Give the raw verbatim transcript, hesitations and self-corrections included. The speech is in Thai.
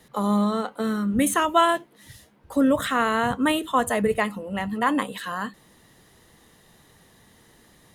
อ๋อ เอ่อ ไม่ทราบว่า คุณลูกค้าไม่พอใจบริการของโรงแรมทางด้านไหนคะ?